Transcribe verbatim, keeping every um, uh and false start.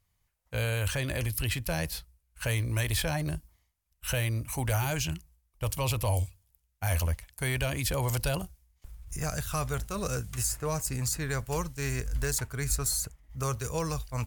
Uh, geen elektriciteit, geen medicijnen, geen goede huizen. Dat was het al eigenlijk. Kun je daar iets over vertellen? Ja, ik ga vertellen. De situatie in Syrië voor de, deze crisis door de oorlog van